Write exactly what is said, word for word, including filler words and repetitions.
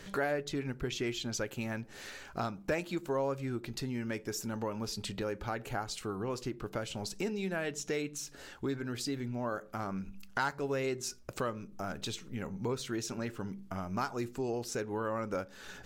gratitude and appreciation as I can. Um, thank you for all of you who continue to make this the number one listened to daily podcast for real estate professionals in the United States. We've been receiving more um, accolades from uh, just, you know, most recently from uh, Motley Fool said we're one of the